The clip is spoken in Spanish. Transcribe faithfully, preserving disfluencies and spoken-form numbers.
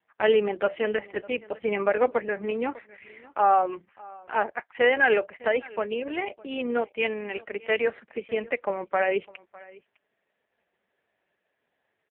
alimentación de este tipo. Sin embargo, pues los niños um, a, acceden a lo que está disponible y no tienen el criterio suficiente como para distinguir